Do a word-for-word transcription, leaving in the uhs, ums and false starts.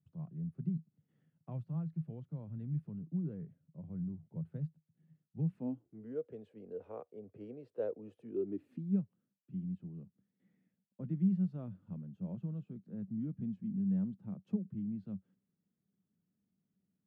Australien, fordi australske forskere har nemlig fundet ud af, og hold nu godt fast, hvorfor myrepindsvinet har en penis, der er udstyret med fire penishoveder. Og det viser sig, har man så også undersøgt, at myrepindsvinet nærmest har to peniser,